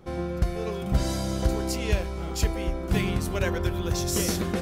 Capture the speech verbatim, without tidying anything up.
little tortilla chippy thingies, whatever, they're delicious. Yeah.